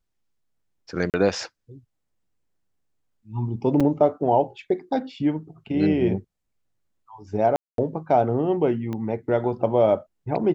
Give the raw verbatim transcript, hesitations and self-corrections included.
Você lembra dessa? Todo mundo tá com alta expectativa, porque uhum. o Zé era bom pra caramba e o McGregor tava realmente